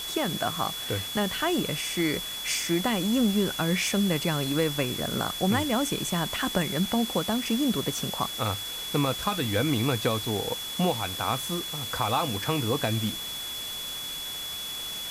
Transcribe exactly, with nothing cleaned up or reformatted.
片的哈。对，那他也是时代应运而生的这样一位伟人了。我们来了解一下他本人，包括当时印度的情况啊。那么他的原名呢叫做莫罕达斯·卡拉姆昌德甘地。